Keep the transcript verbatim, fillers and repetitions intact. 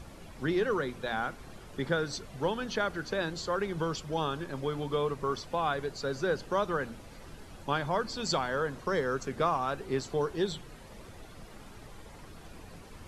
reiterate that, because Romans chapter ten, starting in verse one, and we will go to verse five, it says this, "Brethren, my heart's desire and prayer to God is for Israel."